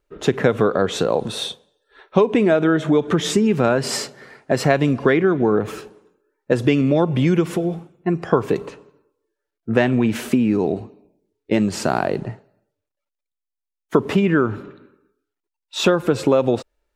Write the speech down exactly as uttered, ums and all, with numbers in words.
to cover ourselves, hoping others will perceive us as having greater worth, as being more beautiful and perfect than we feel inside. For Peter, surface level